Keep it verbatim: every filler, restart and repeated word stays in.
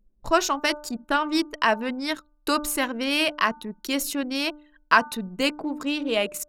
proche en fait qui t'invite à venir t'observer, à te questionner, à te découvrir et à expérimenter